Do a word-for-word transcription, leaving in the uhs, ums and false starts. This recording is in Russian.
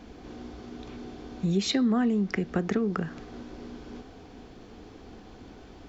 еще маленькой подруга